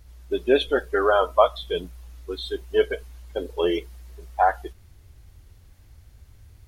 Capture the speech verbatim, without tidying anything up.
The district around Buxton was significantly impacted.